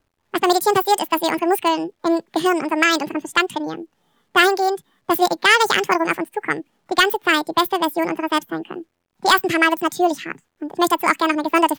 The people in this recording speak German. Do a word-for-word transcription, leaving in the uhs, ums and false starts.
Was beim Meditieren passiert, ist, dass wir unsere Muskeln im Gehirn, unser Mind, unseren Verstand trainieren. Dahingehend, dass wir, egal welche Anforderungen auf uns zukommen, die ganze Zeit die beste Version unserer selbst sein können. Die ersten paar Mal wird es natürlich hart. Und ich möchte dazu auch gerne noch eine gesonderte